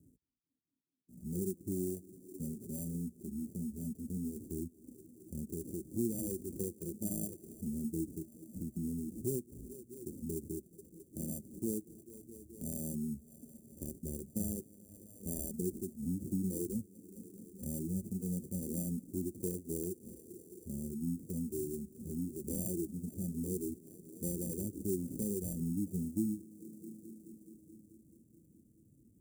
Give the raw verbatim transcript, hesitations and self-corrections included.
motor pool, and running, so you can run continuously. And go for three hours or so for a bath, and then basic keeping any switch, just basic on-off switch, um, talk about a bath, uh, basic D C motor. Uh, you want something that's going to run through the twelve volts. Uh, use some to uh, use a variety of different kinds of motors, but I've actually started on using these